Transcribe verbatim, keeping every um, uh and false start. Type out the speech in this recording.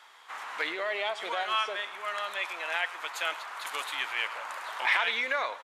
But you already asked me that. You are not making an active attempt to go to your vehicle. Okay? How do you know?